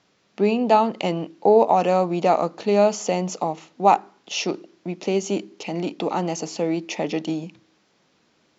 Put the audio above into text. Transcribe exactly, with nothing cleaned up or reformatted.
bringing down an old order without a clear sense of what should replace it can lead to unnecessary tragedy